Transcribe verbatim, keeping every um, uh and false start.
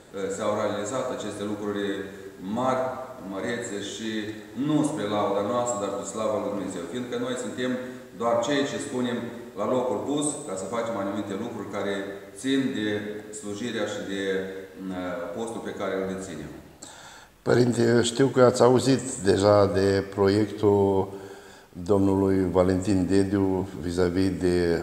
s-au realizat aceste lucruri mari, mărețe și nu spre lauda noastră, dar spre slava lui Dumnezeu. Fiindcă noi suntem doar cei ce spunem la locul pus ca să facem anumite lucruri care țin de slujirea și de postul pe care îl deținem. Părinte, știu că ați auzit deja de proiectul domnului Valentin Dediu vis-a-vis de